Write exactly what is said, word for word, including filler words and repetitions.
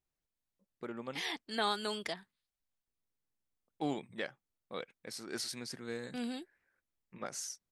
por el humano? No, nunca. Uh, ya. A ver, eso, eso sí me sirve Ujú. más.